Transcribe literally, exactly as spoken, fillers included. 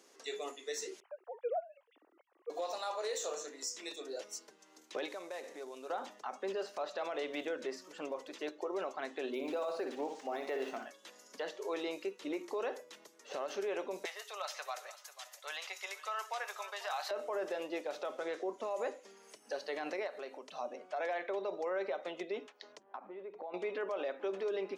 যে কোনো ডিভাইসে। তো কথা না বাড়িয়ে সরাসরি স্ক্রিনে চলে যাচ্ছি। ওয়েলকাম ব্যাক প্রিয় বন্ধুরা, আপনি জাস্ট ফার্স্ট আমার এই ভিডিওর ডেসক্রিপশন বক্সটি চেক করবেন, ওখানে একটা লিঙ্ক দেওয়া আছে গ্রুপ মনিটাইজেশনের। জাস্ট ওই লিঙ্কে ক্লিক করে সরাসরি এরকম পেজে চলে আসতে পারবে। তো ওই লিঙ্কে ক্লিক করার পর এরকম পেজে আসার পরে দেন যে কাজটা আপনাকে করতে হবে জাস্ট এখান থেকে অ্যাপ্লাই করতে হবে। তার আগে আরেকটা কথা বলে রাখি, আপনি যদি আপনি যদি কম্পিউটার বা ল্যাপটপ দিয়ে ওই লিঙ্কে